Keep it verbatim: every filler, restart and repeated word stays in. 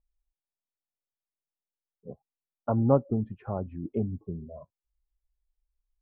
I'm not going to charge you anything now.